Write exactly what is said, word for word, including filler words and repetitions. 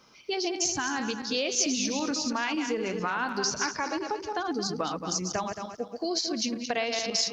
E a gente sabe que esses juros mais elevados acabam impactando os bancos. Então, o custo de empréstimos